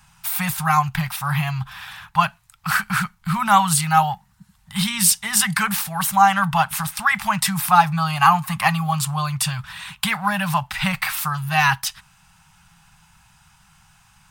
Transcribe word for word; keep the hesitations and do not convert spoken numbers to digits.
fifth round pick for him. But who knows, you know, he's is a good fourth liner, but for three point two five million dollars, I don't think anyone's willing to get rid of a pick for that.